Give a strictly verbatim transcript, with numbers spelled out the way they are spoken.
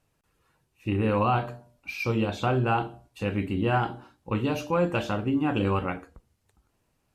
Fideoak, soia salda, txerrikila, oilaskoa eta sardinia lehorrak.